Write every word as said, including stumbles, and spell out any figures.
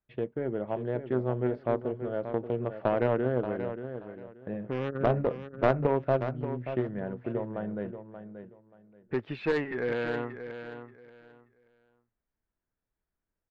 şey yapıyor ya böyle hamle yapacağı zaman böyle sağ tarafında veya sol tarafında fare arıyor ya böyle. Ee, ben de ben de o tarz gibi bir şeyim yani. Full online'dayım. Peki şey, e,